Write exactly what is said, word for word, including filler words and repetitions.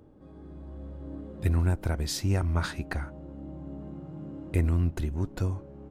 en una travesía mágica, en un tributo